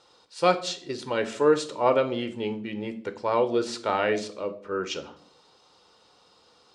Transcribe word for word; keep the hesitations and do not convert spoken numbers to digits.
Such is my first autumn evening beneath the cloudless skies of Persia.